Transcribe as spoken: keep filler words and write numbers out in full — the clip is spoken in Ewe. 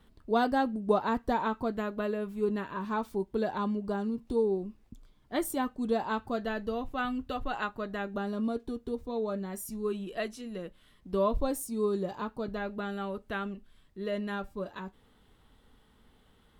Woagagbugbɔ ata akɔdagbalẽviwo na Ahafo kple Amuganutowo. Esia ku ɖe akɔdadɔwɔƒea ŋutɔ ƒe akɔdagbalẽmetoto ƒe wɔna siwo yi edzi le dɔwɔƒe siwo le akɔdagbalẽawo tam le na ƒe atɔ̃.